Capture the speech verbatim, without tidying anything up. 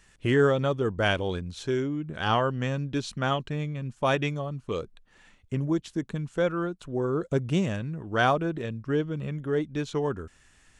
Here another battle ensued, our men dismounting and fighting on foot, in which the Confederates were again routed and driven in great disorder.